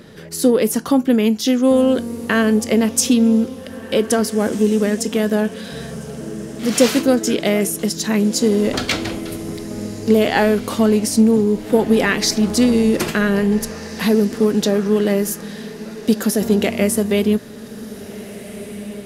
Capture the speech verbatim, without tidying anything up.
So it's a complementary role, and in a team it does work really well together. The difficulty is, is trying to let our colleagues know what we actually do and how important our role is, because I think it is a very